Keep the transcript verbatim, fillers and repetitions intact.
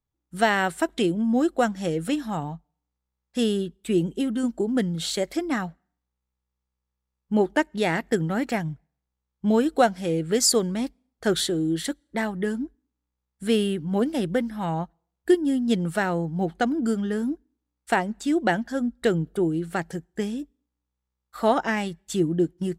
và phát triển mối quan hệ với họ, thì chuyện yêu đương của mình sẽ thế nào? Một tác giả từng nói rằng mối quan hệ với soulmate thật sự rất đau đớn, vì mỗi ngày bên họ cứ như nhìn vào một tấm gương lớn, phản chiếu bản thân trần trụi và thực tế. Khó ai chịu được như